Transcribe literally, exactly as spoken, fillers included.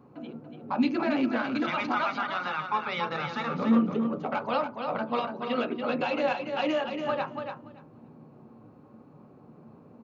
A mí que me necesitan. Y no pasa nada. De las copias de la selfie. No, no, no, habrá colado, habrá colado, porque yo no lo he visto. Venga, aire, aire, aire, aire, fuera, fuera.